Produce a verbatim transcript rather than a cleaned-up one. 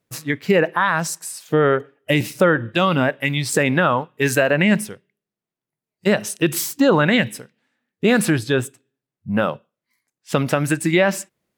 your kid asks for a third donut and you say no, is that an answer? Yes, it's still an answer. The answer is just no. Sometimes it's a yes,